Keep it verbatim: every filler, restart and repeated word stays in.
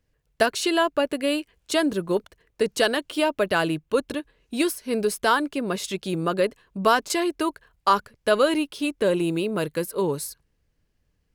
تكھشِلا پتہٕ گٔیۍ چنٛدرٕ گُپت تہٕ چَانکیہ پٹالی پُتر یُس ہِنٛدُستان کہِ مشرقی مگدھ بادشٲہِیتُک اکھ توٲریٖخی تٔعلیٖمی مرکز اوس۔